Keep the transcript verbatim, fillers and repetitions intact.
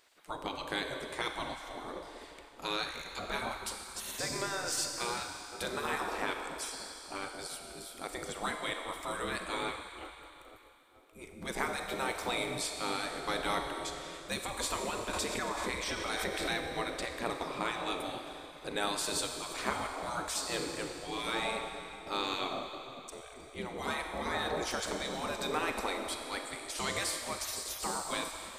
ProPublica at the Capitol Forum uh, about Sigma's uh, denial habits. Uh, is, is, I think is the right way to refer to it. Uh, with how they deny claims uh, by doctors. They focused on one particular patient, but I think tonight we want to take kind of a high-level analysis of, of how it works and, and why, uh, you know, why, why an insurance company would want to deny claims like these. So I guess let's start with